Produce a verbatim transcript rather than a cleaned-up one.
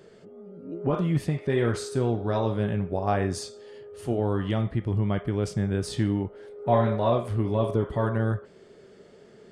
whether you think they are still relevant and wise for young people who might be listening to this, who are in love, who love their partner,